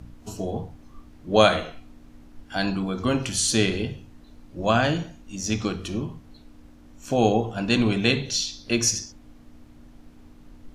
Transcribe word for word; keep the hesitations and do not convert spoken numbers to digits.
for y, and we're going to say y is equal to four, and then we let x